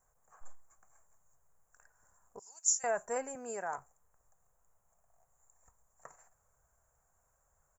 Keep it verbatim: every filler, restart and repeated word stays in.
лучшие отели мира